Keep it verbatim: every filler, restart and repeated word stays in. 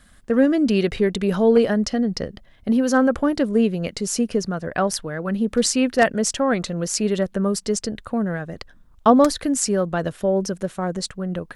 The room indeed appeared to be wholly untenanted, and he was on the point of leaving it to seek his mother elsewhere when he perceived that Miss Torrington was seated at the most distant corner of it, almost concealed by the folds of the farthest window